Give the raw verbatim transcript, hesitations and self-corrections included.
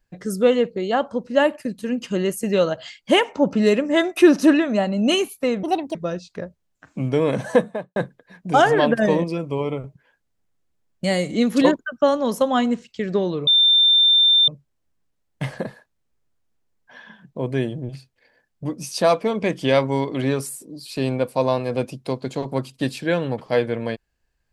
Kız böyle yapıyor. Ya popüler kültürün kölesi diyorlar. Hem popülerim hem kültürlüyüm yani. Ne isteyebilirim ki başka? Değil mi? Düz mantık Harbiden. olunca doğru. Yani influencer Çok falan olsam aynı fikirde olurum. o da iyiymiş. Bu şey yapıyor mu peki ya bu Reels şeyinde falan ya da TikTok'ta çok vakit geçiriyor mu kaydırmayı?